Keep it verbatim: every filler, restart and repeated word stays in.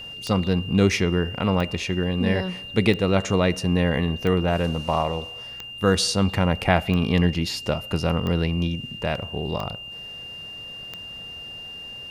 something, no sugar. I don't like the sugar in there, yeah. but get the electrolytes in there and then throw that in the bottle versus some kind of caffeine energy stuff because I don't really need that a whole lot.